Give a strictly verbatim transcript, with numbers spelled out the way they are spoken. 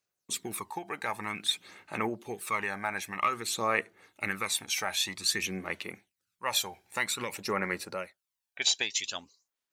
responsible for corporate governance and all portfolio management oversight and investment strategy decision making. Russell, thanks a lot for joining me today. Good to speak to you, Tom.